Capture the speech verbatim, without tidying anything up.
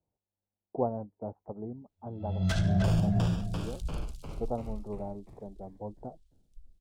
Quan ens establim en la grandesa d'aquest lloc, tot el món rural que ens envolta